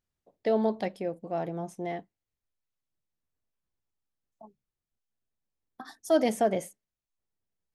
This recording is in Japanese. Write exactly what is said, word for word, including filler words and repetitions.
って思った記憶がありますね。あ、そうです、そうです。